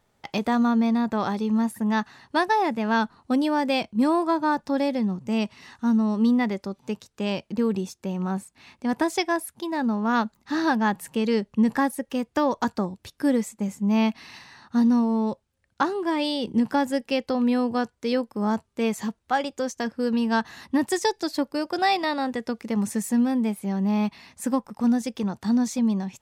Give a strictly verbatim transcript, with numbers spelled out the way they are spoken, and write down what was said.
枝豆などありますが、我が家ではお庭でみょうがが取れるので、あのみんなで取ってきて料理しています。で、私が好きなのは母がつけるぬか漬けと、あとピクルスですね。あの案外ぬか漬けとみょうがってよくあって、さっぱりとした風味が夏ちょっと食欲ないななんて時でも進むんですよね。すごくこの時期の楽しみの一